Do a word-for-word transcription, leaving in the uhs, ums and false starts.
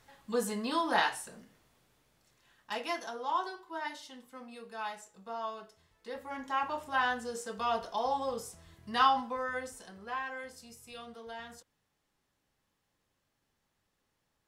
with a new lesson. I get a lot of questions from you guys about different type of lenses, about all those numbers and letters you see on the lens.